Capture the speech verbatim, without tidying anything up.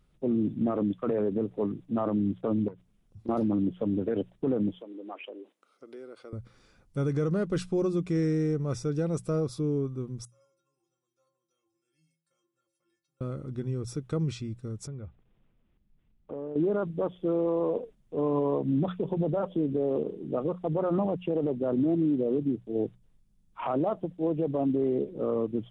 نرم کړی دی، بالکل نرم موسم دی، نارمل موسم دی، ډېر ښکلی موسم دی ماشاءالله. ډېره ښه ده. دا د ګرمۍ په شپو ورځو کې ماستر جان ستاسو ګنې یو څه کم شي که څنګه؟ یاره بس مخکې خو به داسې د هغه خبره نه وه چېرې د ګرمۍ نه وي، خو حالاتو په وجه باندې د